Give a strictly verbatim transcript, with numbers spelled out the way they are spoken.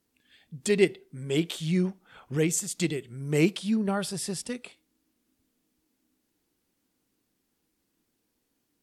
Did it make you racist? Did it make you narcissistic?